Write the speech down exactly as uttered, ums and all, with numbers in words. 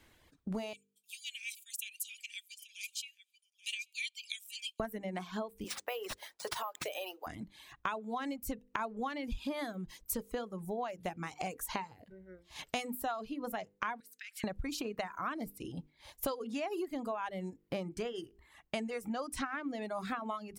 when you and I first started talking, I really liked you, but I really, I really wasn't in a healthy space to talk to anyone. I wanted to, I wanted him to fill the void that my ex had. Mm-hmm. And so he was like, I respect and appreciate that honesty. So yeah, you can go out and, and date, and there's no time limit on how long it